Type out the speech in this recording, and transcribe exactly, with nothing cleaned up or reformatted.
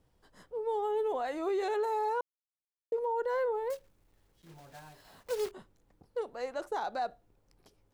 โมหนูอายุเยอะแล้วคีโมได้ไหมคีโมได้หนูไปรักษาแบบ